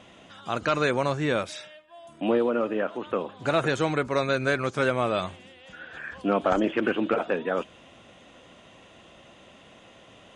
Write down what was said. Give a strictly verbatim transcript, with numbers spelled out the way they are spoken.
Alcalde, buenos días. Muy buenos días, Justo. Gracias, hombre, por atender nuestra llamada. No, para mí siempre es un placer, ya lo